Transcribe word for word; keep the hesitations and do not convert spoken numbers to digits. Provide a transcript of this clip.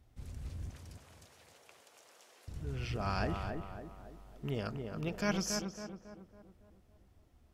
Жаль. Нет, мне кажется...